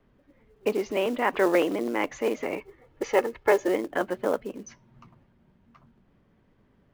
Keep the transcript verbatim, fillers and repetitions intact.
It is named after Ramon Magsaysay, the seventh President of the Philippines.